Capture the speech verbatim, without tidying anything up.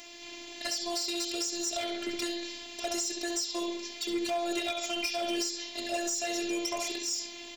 As most U S buses are recruited, participants vote to recover the upfront charges and earn sizable profits.